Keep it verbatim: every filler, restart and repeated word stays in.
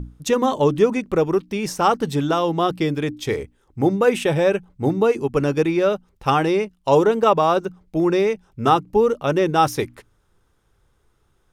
જેમાં ઔદ્યોગિક પ્રવૃત્તિ સાત જિલ્લાઓમાં કેન્દ્રિત છે મુંબઈ શહેર, મુંબઈ ઉપનગરીય, થાણે, ઔરંગાબાદ, પુણે, નાગપુર અને નાસિક.